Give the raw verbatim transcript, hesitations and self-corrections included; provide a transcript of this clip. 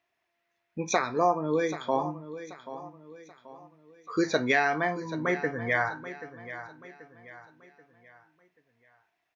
มึงสามรอบนะเว้ยท้องคือสัญญาแม่งไม่เป็นสัญญาไม่เป็นสัญญาไม่เป็นสัญญาไม่เป็นสัญญาไม่เป็นสัญญา